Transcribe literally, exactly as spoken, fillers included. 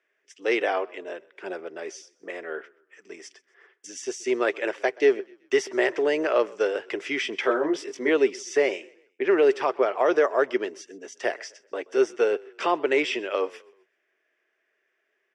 it's laid out in a kind of a nice manner, at least. Does this seem like an effective dismantling of the Confucian terms? It's merely saying. We didn't really talk about, are there arguments in this text? Like, does the combination of